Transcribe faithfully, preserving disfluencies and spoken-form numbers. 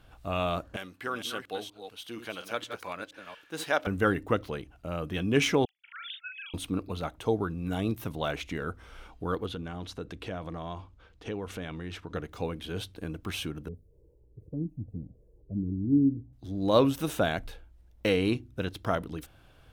Uh, and pure and simple, Stu kind of touched upon it. This happened very quickly. Uh, the initial announcement was October ninth of last year, where it was announced that the Kavanaugh-Taylor families were going to coexist in the pursuit of the and the league loves the fact, A, that it's privately